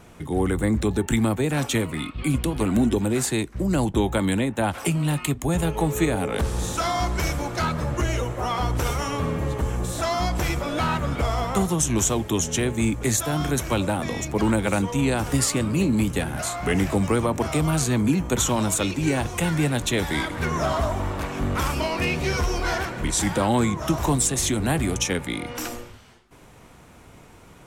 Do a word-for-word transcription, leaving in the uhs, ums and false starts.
Llegó el evento de primavera Chevy y todo el mundo merece una auto o camioneta en la que pueda confiar. Todos los autos Chevy están respaldados por una garantía de cien mil millas. Ven y comprueba por qué más de mil personas al día cambian a Chevy. Visita hoy tu concesionario Chevy.